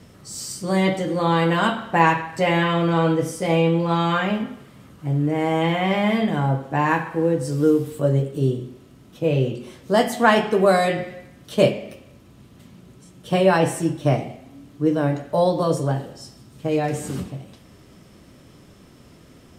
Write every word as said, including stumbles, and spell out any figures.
Slanted line up, back down on the same line, and then a backwards loop for the E, cade. Let's write the word kick, K I C K. We learned all those letters, K I C K.